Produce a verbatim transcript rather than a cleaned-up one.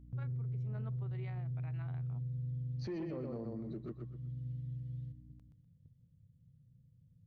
porque si no, no podría para nada, ¿no? Sí, no, no, no, yo creo que...